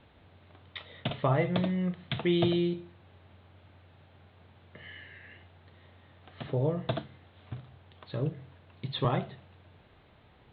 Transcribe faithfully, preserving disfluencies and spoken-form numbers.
five and three, four. So it's right.